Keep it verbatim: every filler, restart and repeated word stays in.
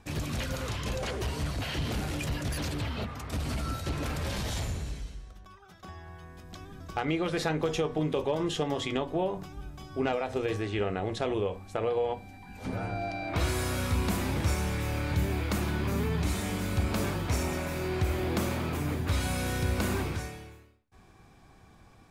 Amigos de sancocho punto com, somos Inocuo. Un abrazo desde Girona. Un saludo. Hasta luego.